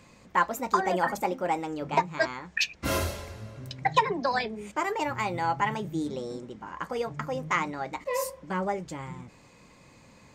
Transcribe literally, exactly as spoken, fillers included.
Tapos nakita oh, niyo ako sa likuran ng Nyugan, ha? Ba't ka nandun? Parang merong ano, parang may villain, di ba? Ako yung, ako yung tanod na, bawal dyan.